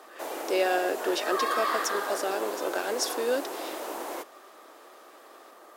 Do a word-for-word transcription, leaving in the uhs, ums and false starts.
der durch Antikörper zum Versagen des Organs führt.